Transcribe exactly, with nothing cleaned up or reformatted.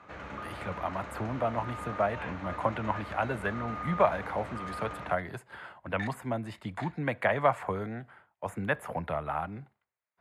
Ich glaube, Amazon war noch nicht so weit und man konnte noch nicht alle Sendungen überall kaufen, so wie es heutzutage ist. Und dann musste man sich die guten MacGyver-Folgen aus dem Netz runterladen.